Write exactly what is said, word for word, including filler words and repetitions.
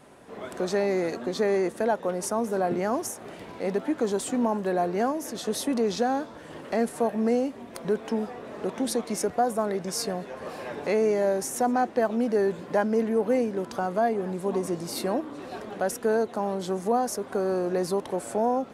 que j'ai que j'ai fait la connaissance de l'Alliance. Et depuis que je suis membre de l'Alliance, je suis déjà informée de tout, de tout ce qui se passe dans l'édition. Et euh, ça m'a permis d'améliorer le travail au niveau des éditions, parce que quand je vois ce que les autres font,